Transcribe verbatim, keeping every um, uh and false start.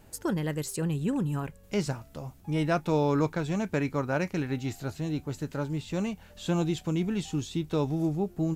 Sto nella versione junior. Esatto, mi hai dato l'occasione per ricordare che le registrazioni di queste trasmissioni sono disponibili sul sito w w w punto